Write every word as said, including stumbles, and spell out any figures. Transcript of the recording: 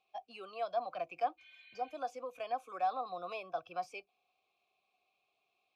i Unió Democràtica ja han fet la seva ofrena floral al monument del que va ser